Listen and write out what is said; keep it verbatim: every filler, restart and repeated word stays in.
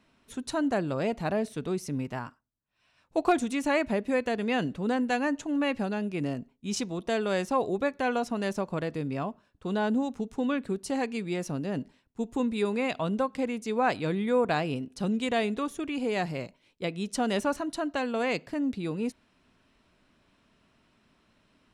수천 달러에 달할 수도 있습니다. 호컬 주지사의 발표에 따르면 도난당한 촉매 변환기는 이십오 달러에서 오백 달러 선에서 거래되며 도난 후 부품을 교체하기 위해서는 부품 비용의 언더캐리지와 연료 라인, 전기 라인도 수리해야 해 약 이천에서 삼천 달러의 큰 비용이